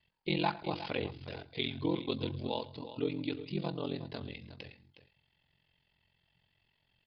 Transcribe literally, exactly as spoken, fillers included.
e l'acqua fredda e il gorgo del vuoto lo inghiottivano lentamente.